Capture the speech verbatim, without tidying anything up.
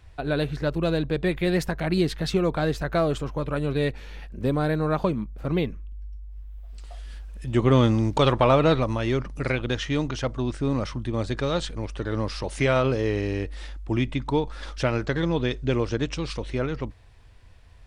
la legislatura del P P, ¿qué destacaríais? ¿Qué ha sido lo que ha destacado estos cuatro años de, de Mariano Rajoy? Fermín. Yo creo, en cuatro palabras, la mayor regresión que se ha producido en las últimas décadas en los terrenos social, eh, político, o sea, en el terreno de, de los derechos sociales. Lo